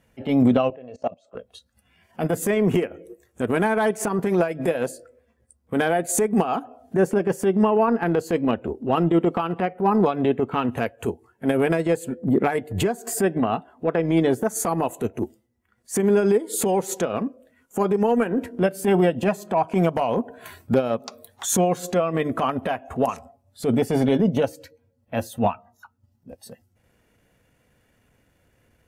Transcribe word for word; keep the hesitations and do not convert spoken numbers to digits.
writing without any subscripts. And the same here, that when I write something like this, when I write sigma, there's like a sigma one and a sigma two. One due to contact one, one due to contact two. And when I just write just sigma, what I mean is the sum of the two. Similarly, source term. For the moment, let's say we are just talking about the source term in contact one. So this is really just S one, let's say.